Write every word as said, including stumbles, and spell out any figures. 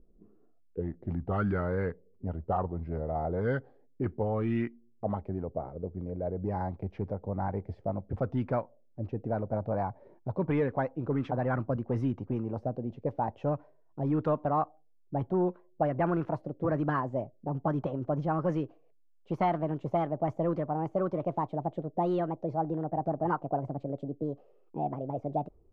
eh, che l'Italia è in ritardo in generale, e poi a macchia di leopardo, quindi le aree bianche, eccetera, con aree che si fanno più fatica a incentivare l'operatore a, a coprire. Qua incomincia ad arrivare un po' di quesiti, quindi lo Stato dice: che faccio? Aiuto, però vai tu, poi abbiamo un'infrastruttura di base da un po' di tempo, diciamo così, ci serve, non ci serve, può essere utile, può non essere utile, che faccio? La faccio tutta io, metto i soldi in un operatore, poi no, che è quello che sta facendo il C D P, eh, vari, vari soggetti.